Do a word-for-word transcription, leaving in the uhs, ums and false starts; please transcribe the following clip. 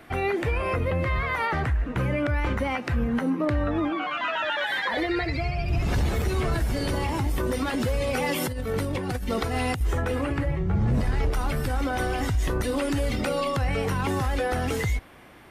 Doing it the way I wanna.